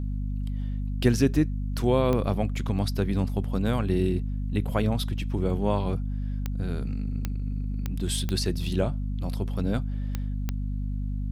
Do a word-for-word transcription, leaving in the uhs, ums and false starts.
Quelles étaient, toi, avant que tu commences ta vie d'entrepreneur, les, les croyances que tu pouvais avoir euh, de, ce, de cette vie-là, d'entrepreneur ?